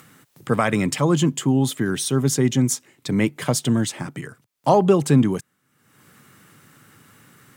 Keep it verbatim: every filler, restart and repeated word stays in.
providing intelligent tools for your service agents to make customers happier. All built into a